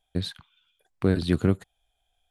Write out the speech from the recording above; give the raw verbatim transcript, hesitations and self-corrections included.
Pues yo creo